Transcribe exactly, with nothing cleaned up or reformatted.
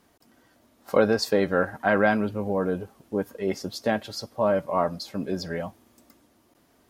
For this favor, Iran was rewarded with a substantial supply of arms from Israel.